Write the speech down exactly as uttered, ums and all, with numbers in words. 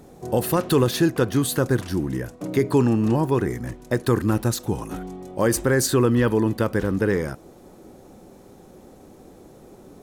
Ho fatto la scelta giusta per Giulia, che con un nuovo rene è tornata a scuola. Ho espresso la mia volontà per Andrea